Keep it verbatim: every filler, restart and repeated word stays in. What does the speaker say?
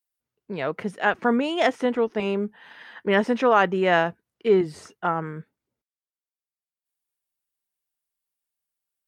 You know, 'cause, uh, for me, a central theme I mean, a central idea is, um